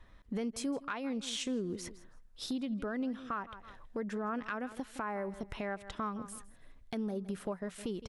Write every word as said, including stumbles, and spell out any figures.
Then two iron shoes, heated burning hot, were drawn out of the fire with a pair of tongs, and laid before her feet.